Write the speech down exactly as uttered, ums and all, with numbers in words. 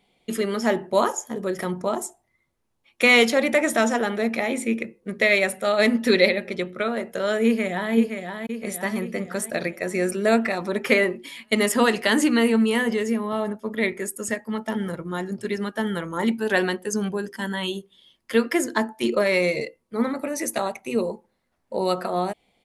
y fuimos al Poás, al volcán Poás. Que de hecho ahorita que estabas hablando de que, ay, sí, que te veías todo aventurero, que yo probé todo, dije, ay, esta gente en Costa Rica sí es loca, porque en ese volcán sí me dio miedo. Yo decía, wow, no puedo creer que esto sea como tan normal, un turismo tan normal, y pues realmente es un volcán ahí. Creo que es activo, eh, no, no me acuerdo si estaba activo o acababa.